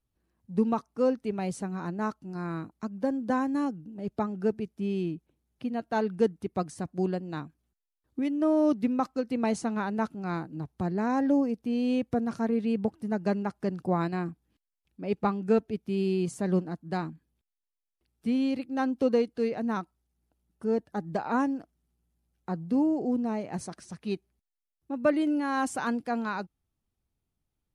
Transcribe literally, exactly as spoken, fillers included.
Dumakkel ti maysa nga anak nga agdandanag maipanggep iti kinatalged ti pagsapulan na. Wenno dimakkel ti maysa nga anak nga napalalo iti panakariribok ti naganak ken kuana. Maipanggep iti salon at da. Ti riknanto daytoy anak ket addaan adu unay asaksakit. Mabalin nga saan ka nga ag